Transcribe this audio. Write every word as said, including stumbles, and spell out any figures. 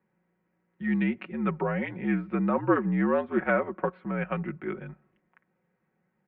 unique in the brain is the number of neurons we have, approximately one hundred billion.